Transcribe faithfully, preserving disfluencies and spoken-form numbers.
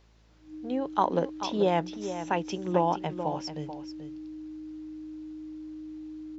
New outlet T M citing law enforcement